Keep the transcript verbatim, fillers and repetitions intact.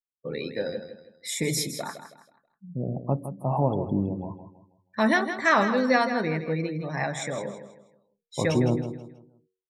有了一个学期吧。哦，他他后来有毕业吗？好像他好像就是要特别规定说还要修修。